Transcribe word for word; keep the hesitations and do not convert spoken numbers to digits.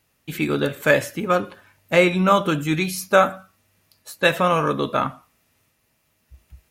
Scientifico del festival è il noto giurista Stefano Rodotà.